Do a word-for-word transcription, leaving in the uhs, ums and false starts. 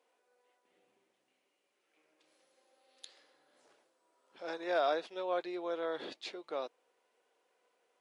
And yeah, I have no idea whether Chu got